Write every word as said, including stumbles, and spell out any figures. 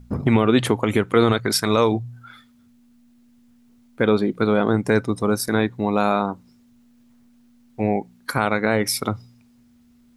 Y mejor dicho, cualquier persona que esté en la U. Pero sí, pues obviamente de tutores tiene ahí como la como carga extra.